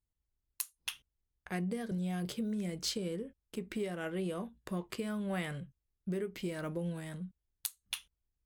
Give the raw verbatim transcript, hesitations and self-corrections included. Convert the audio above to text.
adek nyang ki mia acel ki pyeraryo pok ki angwen bedo pyerabongwen.